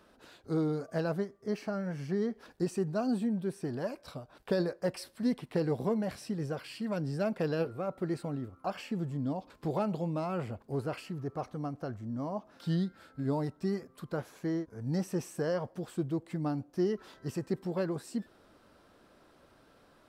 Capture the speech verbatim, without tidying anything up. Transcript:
euh, elle avait échangé, et c'est dans une de ses lettres qu'elle explique, qu'elle remercie les archives en disant qu'elle va appeler son livre « Archives du Nord » pour rendre hommage aux archives départementales du Nord qui lui ont été tout à fait nécessaires pour se documenter, et c'était pour elle aussi